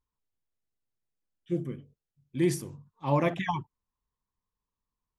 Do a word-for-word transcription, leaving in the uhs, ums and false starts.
Súper. Listo. ¿Ahora qué hago?